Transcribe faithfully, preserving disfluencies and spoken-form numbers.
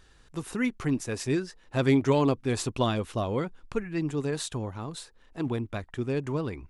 The three princesses, having drawn up their supply of flour, put it into their storehouse, and went back to their dwelling.